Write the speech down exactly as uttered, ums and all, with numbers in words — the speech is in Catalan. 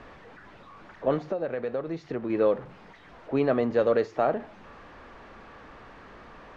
Consta de rebedor-distribuïdor, cuina-menjador estar.